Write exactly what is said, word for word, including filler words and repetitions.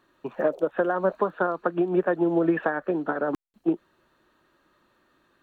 At salamat po sa pag-imbita niyo muli sa akin para